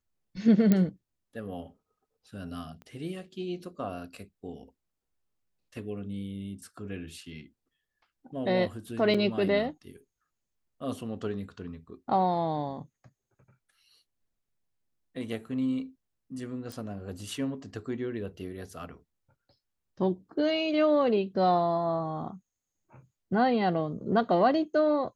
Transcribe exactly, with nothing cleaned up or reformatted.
でも、そうやな、照り焼きとか結構手頃に作れるし、まあまあ普通にうまいなっていう。あ、その鶏肉鶏肉。ああ。え、逆に自分がさ、なんか自信を持って得意料理だっていうやつある？得意料理か。なんやろう。なんか割と